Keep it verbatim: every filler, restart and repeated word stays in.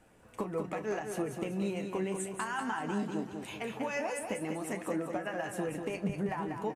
Color para la suerte miércoles, amarillo. El jueves tenemos el color para la suerte blanco.